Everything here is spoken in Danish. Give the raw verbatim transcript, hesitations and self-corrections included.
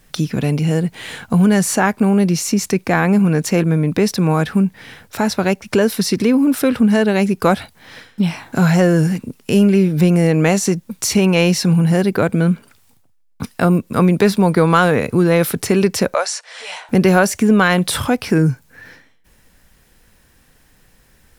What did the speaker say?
gik, hvordan de havde det. Og hun havde sagt nogle af de sidste gange, hun havde talt med min bedstemor, at hun faktisk var rigtig glad for sit liv. Hun følte, hun havde det rigtig godt. Ja. Og havde egentlig vinget en masse ting af, som hun havde det godt med. Og, og min bedstemor gjorde meget ud af at fortælle det til os. Yeah. Men det har også givet mig en tryghed.